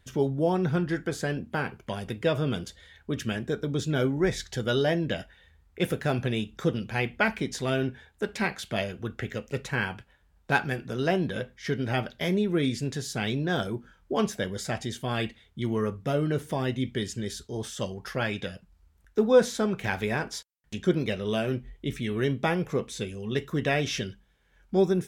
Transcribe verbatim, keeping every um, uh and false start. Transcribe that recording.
were one hundred percent backed by the government, which meant that there was no risk to the lender. If a company couldn't pay back its loan, the taxpayer would pick up the tab. That meant the lender shouldn't have any reason to say no once they were satisfied you were a bona fide business or sole trader. There were some caveats. You couldn't get a loan if you were in bankruptcy or liquidation. More than